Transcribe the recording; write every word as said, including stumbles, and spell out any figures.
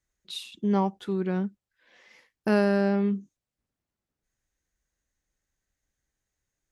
na altura. Hum,